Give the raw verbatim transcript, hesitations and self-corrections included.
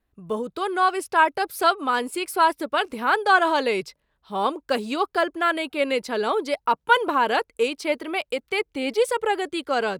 बहुतो नव स्टार्टअप सभ मानसिक स्वास्थ्य पर ध्यान दऽ रहल अछि! हम कहियो कल्पना नहि कयने छलहुँ जे अपन भारत एहि क्षेत्रमे एतेक तेजीसँ प्रगति करत।